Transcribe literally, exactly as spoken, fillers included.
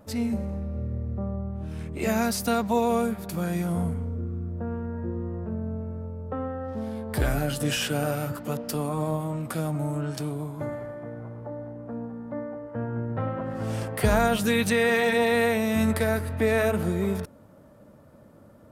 Я с тобой вдвоем. Каждый шаг по тонкому льду, каждый день как первый.